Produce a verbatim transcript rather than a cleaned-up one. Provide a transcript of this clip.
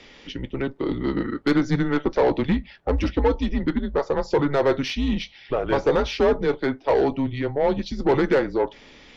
که میتونه بره زیر نرخ تعادلی. همونجور که ما دیدیم ببینید مثلا سال نود و شش بله. مثلا شاید نرخ تعادلی ما یه چیزی بالای ده هزار